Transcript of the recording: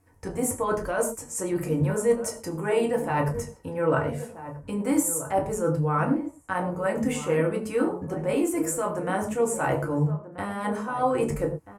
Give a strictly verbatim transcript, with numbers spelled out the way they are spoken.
to this podcast so you can use it to great effect in your life. In this episode one, I'm going to share with you the basics of the menstrual cycle and how it can